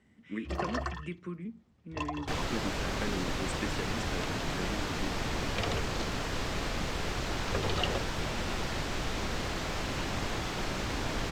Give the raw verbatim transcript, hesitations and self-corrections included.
Oui. Comment tu dépollues une une voiture? Oui, donc tu appelles au au spécialiste, heu,